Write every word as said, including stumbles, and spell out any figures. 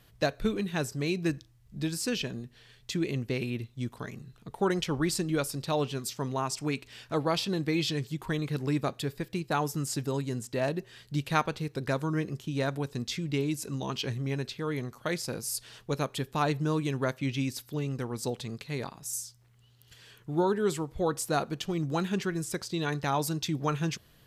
that Putin has made the, the decision to invade Ukraine. According to recent U S intelligence from last week, a Russian invasion of Ukraine could leave up to fifty thousand civilians dead, decapitate the government in Kiev within two days, and launch a humanitarian crisis with up to five million refugees fleeing the resulting chaos. Reuters reports that between one hundred sixty-nine thousand to one hundred